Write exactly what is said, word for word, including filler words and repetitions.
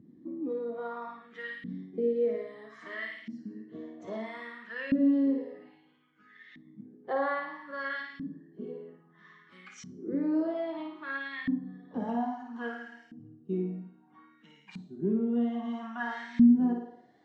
Move on to the effects were temporary. I love you, it's ruining my life. I love you, it's ruining my life.